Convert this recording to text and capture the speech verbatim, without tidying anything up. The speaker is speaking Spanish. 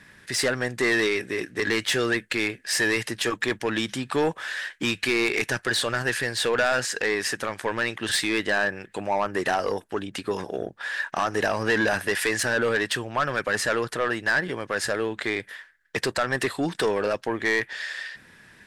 especialmente de, de- del hecho de que se dé este choque político y que estas personas defensoras eh, se transformen inclusive ya en como abanderados políticos o abanderados de las defensas de los derechos humanos. Me parece algo extraordinario, me parece algo que es totalmente justo, ¿verdad? Porque